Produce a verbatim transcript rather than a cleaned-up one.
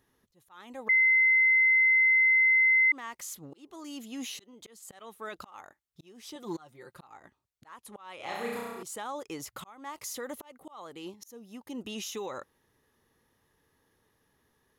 To find a Max, we believe you shouldn't just settle for a car. You should love your car. That's why every car we sell is CarMax certified quality, so you can be sure.